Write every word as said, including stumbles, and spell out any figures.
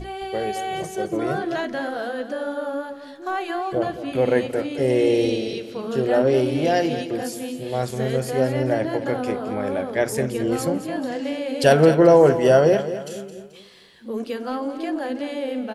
Pues, ¿todo bien? Co- Correcto. Eh, yo la veía y pues más o menos iban en la época que como de la cárcel y eso. Ya luego la volví a ver